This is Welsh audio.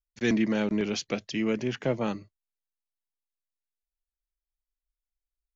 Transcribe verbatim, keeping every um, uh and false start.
fynd i mewn i'r ysbyty wedi'r cyfan.